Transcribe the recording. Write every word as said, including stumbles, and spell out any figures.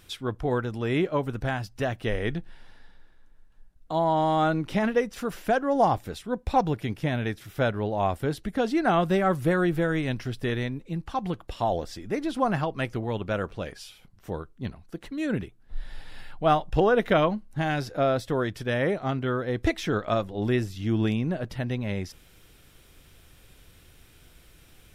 reportedly, over the past decade on candidates for federal office, Republican candidates for federal office, because, you know, they are very, very interested in, in public policy. They just want to help make the world a better place for, you know, the community. Well, Politico has a story today under a picture of Liz Yulin attending a